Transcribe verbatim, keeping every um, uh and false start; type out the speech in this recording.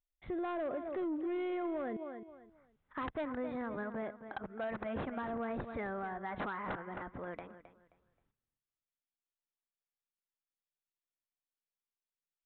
Solano, it's the real one. I've been losing a little bit of motivation, by the way, so uh, that's why I haven't been uploading.